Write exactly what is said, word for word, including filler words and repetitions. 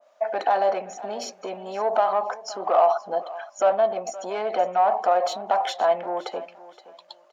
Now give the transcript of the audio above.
wird allerdings nicht dem Neobarock zugeordnet, sondern dem Stil der norddeutschen Backsteingotik.